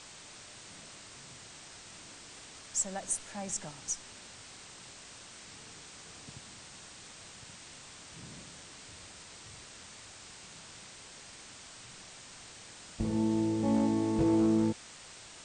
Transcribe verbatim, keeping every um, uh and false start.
So let's praise God.